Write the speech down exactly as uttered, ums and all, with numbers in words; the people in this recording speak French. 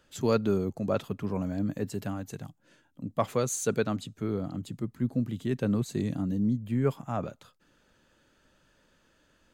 soit de combattre toujours la même, et cetera, et cetera. Donc parfois, ça peut être un petit peu, un petit peu plus compliqué. Thanos est un ennemi dur à abattre.